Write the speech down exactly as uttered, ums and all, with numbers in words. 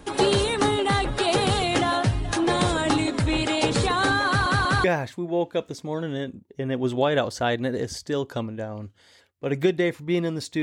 Gosh, we woke up this morning and, and it was white outside, and it is still coming down. But a good day for being in the studio.